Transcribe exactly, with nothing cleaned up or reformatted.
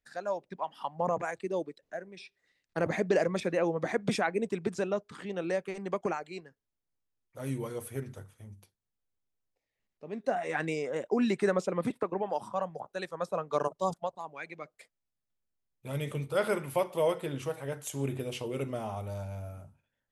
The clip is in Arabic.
بتدخلها وبتبقى محمره بقى كده وبتقرمش. انا بحب القرمشه دي قوي، ما بحبش عجينه البيتزا اللي هي التخينه اللي هي كاني باكل عجينه. ايوه ايوه، فهمتك فهمت. طب انت يعني قول لي كده مثلا، ما فيش تجربه مؤخرا مختلفه مثلا جربتها في مطعم وعجبك؟ يعني كنت اخر فتره واكل شويه حاجات سوري كده، شاورما على